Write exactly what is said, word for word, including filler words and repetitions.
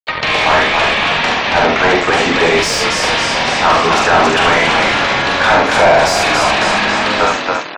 I've played for any bass, albums down the drain, kind of fast, you know.